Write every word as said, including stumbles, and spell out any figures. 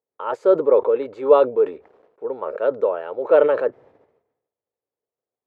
आसत ब्रोकोली जिवाक बरी, पूण म्हाका दोळ्या मुखार नाका ती.